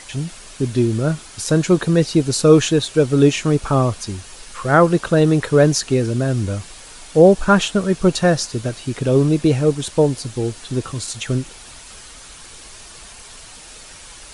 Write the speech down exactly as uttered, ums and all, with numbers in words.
the Duma, the Central Committee of the Socialist Revolutionary Party, proudly claiming Kerensky as a member, all passionately protested that he could only be held responsible to the constituent